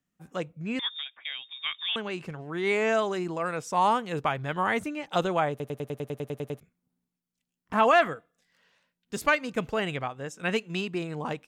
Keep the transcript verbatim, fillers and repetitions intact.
like music. The only way you can really learn a song is by memorizing it. Otherwise, however, despite me complaining about this, and I think me being like